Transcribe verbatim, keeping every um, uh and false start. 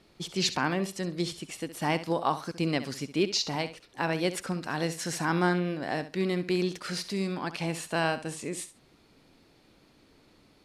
die spannendste und wichtigste Zeit, wo auch die Nervosität steigt. Aber jetzt kommt alles zusammen, Bühnenbild, Kostüm, Orchester, das ist